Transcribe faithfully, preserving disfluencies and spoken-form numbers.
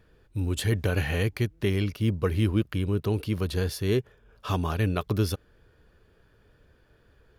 مجھے ڈر ہے کہ تیل کی بڑھی ہوئی قیمتوں کی وجہ سے ہمارے نقد ذخائر